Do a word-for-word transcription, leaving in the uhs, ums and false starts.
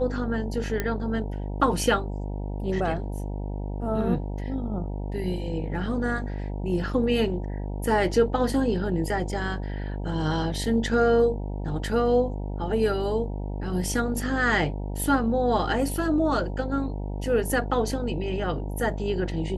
他们就是让他们爆香，明白？嗯嗯，对。然后呢，你后面在这爆香以后，你再加呃生抽、老抽、蚝油，然后香菜、蒜末。哎，蒜末刚刚就是在爆香里面要在第一个程序。